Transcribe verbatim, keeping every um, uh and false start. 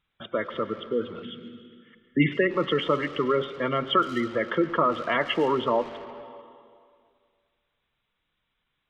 aspects of its business. These statements are subject to risks and uncertainties that could cause actual results